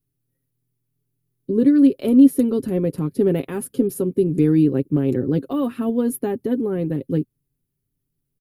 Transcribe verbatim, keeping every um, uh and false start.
Literally any single time I talk to him and I ask him something very, like, minor, like, "Oh, how was that deadline that, like"